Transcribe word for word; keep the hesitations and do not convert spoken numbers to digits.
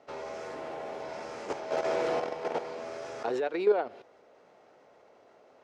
Allá arriba.